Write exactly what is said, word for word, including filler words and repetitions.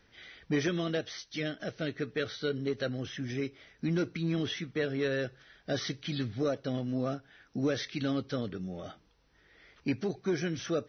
Mais je m'en abstiens afin que personne n'ait à mon sujet une opinion supérieure à ce qu'il voit en moi ou à ce qu'il entend de moi. Et pour que je ne sois